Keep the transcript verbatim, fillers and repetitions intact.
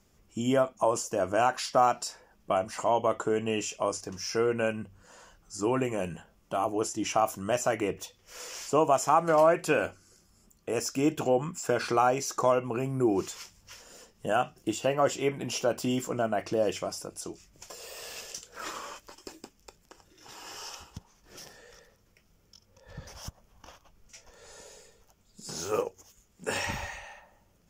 hier aus der Werkstatt beim Schrauberkönig aus dem schönen Solingen, da wo es die scharfen Messer gibt. So, was haben wir heute? Es geht drum Verschleißkolben Ringnut. Ja, ich hänge euch eben ins Stativ und dann erkläre ich was dazu. So.